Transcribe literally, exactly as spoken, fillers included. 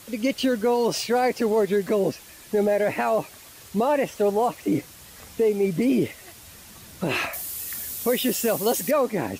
to get your goals, strive towards your goals, no matter how modest or lofty they may be. Push yourself. Let's go, guys.